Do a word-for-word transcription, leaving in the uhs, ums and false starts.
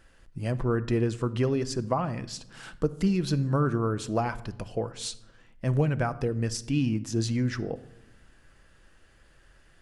The emperor did as Virgilius advised, but thieves and murderers laughed at the horse, and went about their misdeeds as usual.